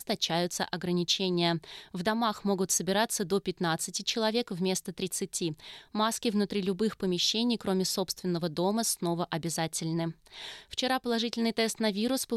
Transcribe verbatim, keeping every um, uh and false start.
ужесточаются ограничения. В домах могут собираться до пятнадцати человек вместо тридцати. Маски внутри любых помещений, кроме собственного дома, снова обязательны. Вчера положительный тест на вирус